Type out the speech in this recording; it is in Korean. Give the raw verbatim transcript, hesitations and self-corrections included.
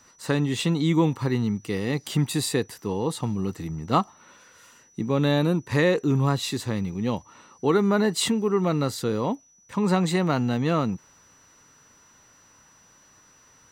사연 주신 이공팔이 님께 김치 세트도 선물로 드립니다. 이번에는 배은화 씨 사연이군요. 오랜만에 친구를 만났어요. 평상시에 만나면